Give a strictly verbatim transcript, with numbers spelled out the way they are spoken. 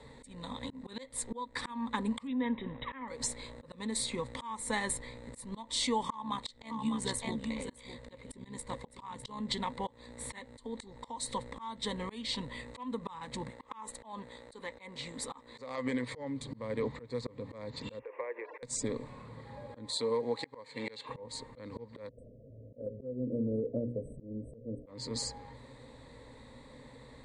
With it will come an increment in tariffs, but the Ministry of Power says it's not sure how much end users will pay. Deputy Minister for Power John Jinapor said total cost of power generation from the barge will be passed on to the end user. I've been informed by the operators of the barge that the barge is set sail, and so we'll keep our fingers crossed and hope that uh, there will be any unforeseen circumstances